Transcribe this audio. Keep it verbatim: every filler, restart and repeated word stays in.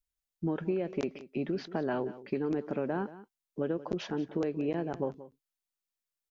Murgiatik hiruzpalau kilometrora Oroko santuegia dago.